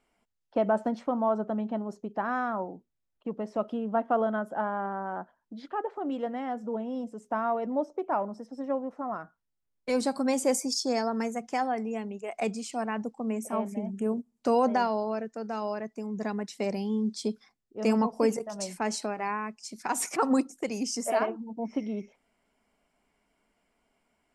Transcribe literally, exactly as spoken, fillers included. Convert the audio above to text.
que é bastante famosa também, que é no hospital, que o pessoal que vai falando as, a, de cada família, né? As doenças, tal. É no hospital, não sei se você já ouviu falar. Eu já comecei a assistir ela, mas aquela ali, amiga, é de chorar do começo ao É, fim, né? viu? Toda É. hora, toda hora tem um drama diferente, Eu tem não uma consegui coisa que te também. faz chorar, que te faz ficar muito triste, É, sabe? não consegui.